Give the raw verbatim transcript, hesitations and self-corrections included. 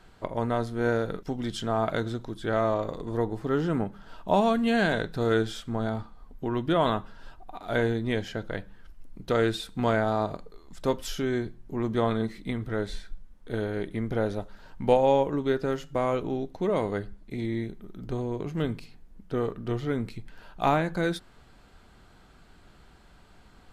o nazwie Publiczna egzekucja wrogów reżimu. O nie, to jest moja ulubiona. E, nie, czekaj. To jest moja w top trzy ulubionych imprez e, impreza, bo lubię też bal u Kurowej i do Żmynki, do, do Żrynki. A jaka jest